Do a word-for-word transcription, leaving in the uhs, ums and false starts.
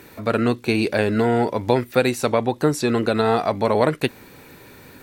barno kay ay no bom feri sababu kan seno gana bora waranka